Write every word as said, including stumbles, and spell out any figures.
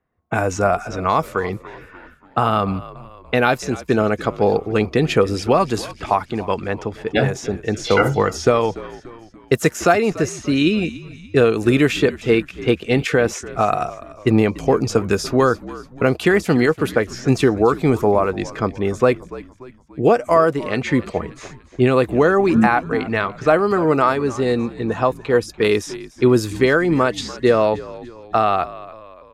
as a, as an offering. Um, and I've since been on a couple LinkedIn shows as well, just talking about mental fitness yeah. and, and so sure. forth. So it's exciting to see, you know, leadership take take interest uh, in the importance of this work. But I'm curious from your perspective, since you're working with a lot of these companies, like, what are the entry points? You know, like, where are we at right now? Because I remember when I was in, in the healthcare space, it was very much still uh,